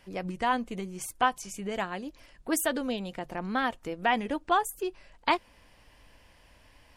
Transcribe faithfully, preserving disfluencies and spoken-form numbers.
gli abitanti degli spazi siderali, questa domenica tra Marte e Venere opposti è